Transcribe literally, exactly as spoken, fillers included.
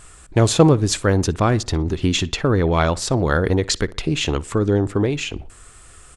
Now some of his friends advised him that he should tarry a while somewhere in expectation of further information.